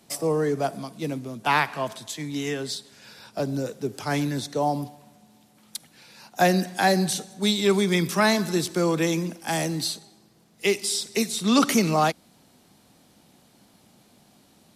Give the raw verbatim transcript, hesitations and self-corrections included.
story about my, you know, my back after two years and the, the pain has gone. And and we you know, we've been praying for this building, and it's it's looking like